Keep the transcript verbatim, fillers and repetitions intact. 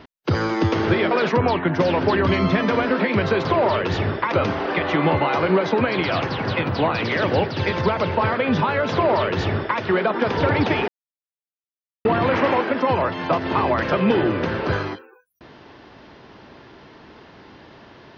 The L S remote controller for your Nintendo Entertainment says Thor's Atom gets you mobile in WrestleMania. In Flying Airwolf, its rapid fire means higher scores, accurate up to thirty feet. Wireless remote controller, the power to move.